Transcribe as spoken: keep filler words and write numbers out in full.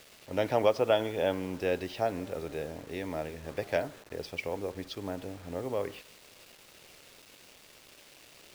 Und dann kam Gott sei Dank ähm, der Dechant, also der ehemalige Herr Becker, der ist verstorben, der auf mich zu meinte, Herr Neugebauer, ich